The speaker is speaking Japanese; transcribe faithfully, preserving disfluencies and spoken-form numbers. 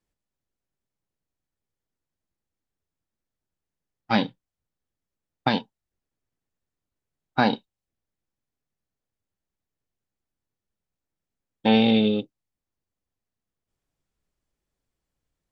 はい。はい。はい。えー、